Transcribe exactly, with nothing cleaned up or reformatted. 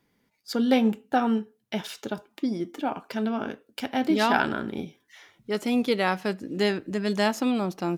Så längtan efter att bidra, kan det vara, kan, är det ja. kärnan i? Jag tänker det, för att det, det är väl det som någonstans